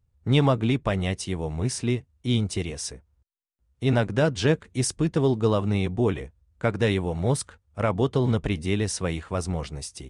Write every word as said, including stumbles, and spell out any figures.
не могли понять его мысли и интересы. Иногда Джек испытывал головные боли, когда его мозг работал на пределе своих возможностей.